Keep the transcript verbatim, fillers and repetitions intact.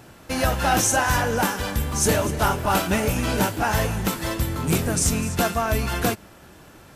Joka säällä se on tapa meillä päin, niitä siitä vaikka